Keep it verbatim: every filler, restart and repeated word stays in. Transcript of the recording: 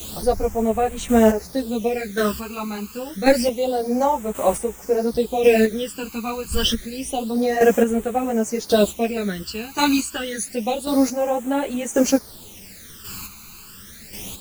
Zaproponowaliśmy w tych wyborach do parlamentu bardzo wiele nowych osób, które do tej pory nie startowały z naszych list albo nie reprezentowały nas jeszcze w parlamencie. Ta lista jest bardzo różnorodna i jestem przekonana,